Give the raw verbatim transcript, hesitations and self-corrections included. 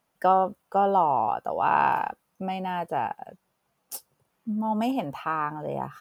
ก็ก็หล่อแต่ว่าไม่น่าจะ มองไม่เห็นทางเลยอะ